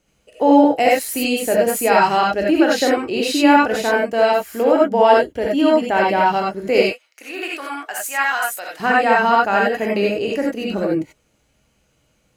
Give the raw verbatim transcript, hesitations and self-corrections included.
ओ F C सदस्याः प्रतिवर्षम् Asia प्रशान्त floorball प्रतियोगितायाः कृते क्रीडितुम् अस्याः स्पर्धायाः कालखण्डे एकत्रीभवन्ति।